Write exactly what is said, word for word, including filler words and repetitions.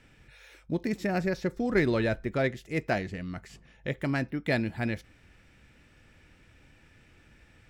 Mutta itse asiassa se Furillo jätti kaikista etäisemmäksi. Ehkä mä en tykännyt hänestä